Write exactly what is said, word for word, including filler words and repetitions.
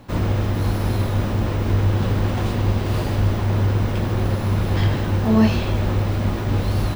โอ้ย